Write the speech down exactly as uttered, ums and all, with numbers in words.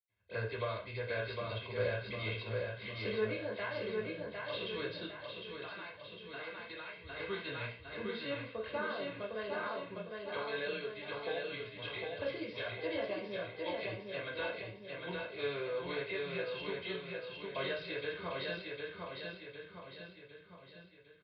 Øh, det var, vi kan være det, der skulle være mediator. Så det var virkelig dig, så det var virkelig dig. Og så tog jeg tid, og så tog jeg tid, og så tog jeg tid. Nej, nej, jeg kunne ikke det, nej. Men du siger, du forklarede Margrethe Auken. Jo, jeg lavede jo et lille forblik, måske. Præcis, det vil jeg gerne høre. Det vil jeg gerne høre. Jamen, der, jamen, hun øh, ryger igennem her til studiet, og jeg siger velkommen, og jeg siger velkommen, og jeg siger velkommen, og jeg siger velkommen, og jeg siger velkommen.